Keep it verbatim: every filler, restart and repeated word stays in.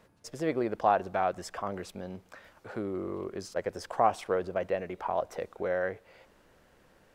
Specifically, the plot is about this congressman who is like at this crossroads of identity politic, where